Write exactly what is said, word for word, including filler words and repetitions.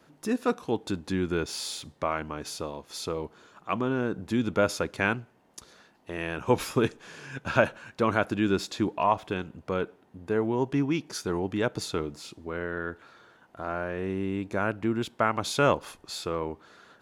difficult to do this by myself. So I'm going to do the best I can. And hopefully I don't have to do this too often. But there will be weeks, there will be episodes where I got to do this by myself. So